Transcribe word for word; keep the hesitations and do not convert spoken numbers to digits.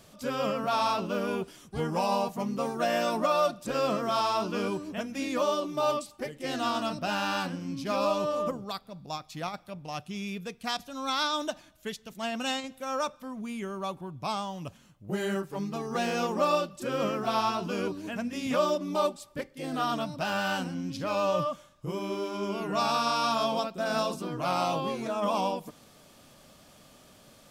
Tooraloo. We're all from the railroad, Tooraloo, and the old moke's picking on a banjo. Rock-a-block, chock-a-block, heave the capstan round, fish the flaming anchor up, for we are outward bound. We're from the railroad, Tooraloo, and the old moke's picking on a banjo. Hoorah, what the hell's the row? We are all from